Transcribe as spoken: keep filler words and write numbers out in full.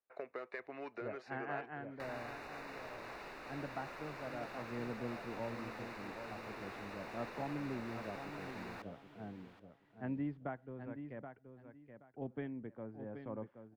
acompanha o tempo mudando yeah, assim do nada. And, uh, and the backdoors that are available to all these different applications that are commonly used applications. And, and these backdoors and are these kept, backdoors are kept open because they are sort of